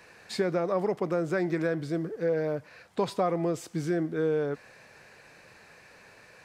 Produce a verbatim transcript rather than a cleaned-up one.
Rusiyadan, Avropadan zəng gələn bizim e, dostlarımız, bizim e,